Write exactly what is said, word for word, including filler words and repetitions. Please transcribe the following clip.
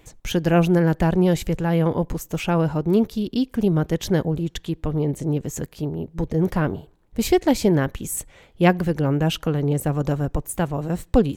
Przydrożne latarnie oświetlają opustoszałe chodniki i klimatyczne uliczki pomiędzy niewysokimi budynkami. Wyświetla się napis: jak wygląda szkolenie zawodowe podstawowe w policji.